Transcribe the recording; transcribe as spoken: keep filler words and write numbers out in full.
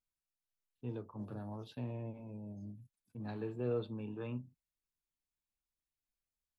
Y lo compramos en finales de dos mil veinte.